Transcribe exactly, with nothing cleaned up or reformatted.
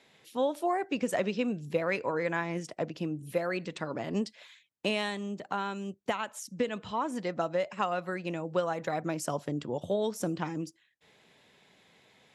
full for it because I became very organized. I became very determined. And um, that's been a positive of it. However, you know, will I drive myself into a hole sometimes?